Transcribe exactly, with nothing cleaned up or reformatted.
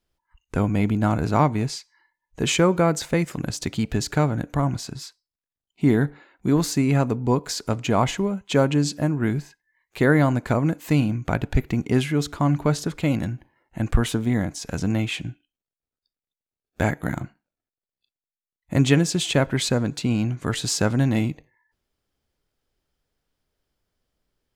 though maybe not as obvious, that show God's faithfulness to keep His covenant promises. Here, we will see how the books of Joshua, Judges, and Ruth carry on the covenant theme by depicting Israel's conquest of Canaan and perseverance as a nation. Background. In Genesis chapter seventeen, verses seven and eight,